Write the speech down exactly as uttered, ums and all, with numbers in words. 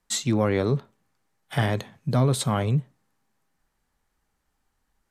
U R L, add dollar sign,